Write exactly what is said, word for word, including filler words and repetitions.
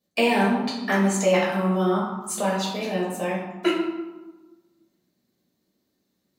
And I'm a stay-at-home mom slash freelancer.